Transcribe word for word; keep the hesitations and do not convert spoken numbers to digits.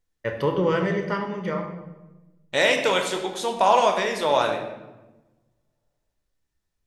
É todo ano ele tá no Mundial. É, então, ele jogou com o São Paulo uma vez, olha.